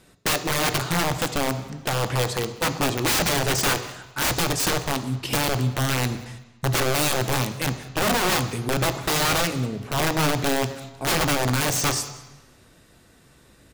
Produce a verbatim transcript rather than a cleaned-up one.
But you know, like a one hundred fifty dollars pair of, say, Oakleys or Ray-Bans, I say, I think at some point you can be buying the Delano brand. And don't get me wrong, they will be quality and they will probably be arguably the nicest